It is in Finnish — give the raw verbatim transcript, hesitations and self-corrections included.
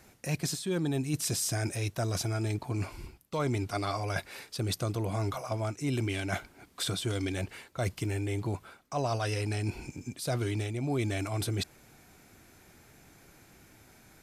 ehkä se syöminen itsessään ei tällaisena niin kuin toimintana ole se, mistä on tullut hankalaa, vaan ilmiönä se syöminen, kaikkinen niin kuin alalajeineen, sävyineen ja muineen on se, mistä